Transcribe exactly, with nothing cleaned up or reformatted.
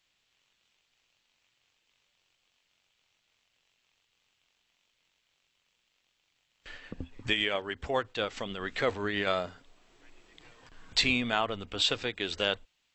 The uh, report uh, from the recovery uh, team out in the Pacific is that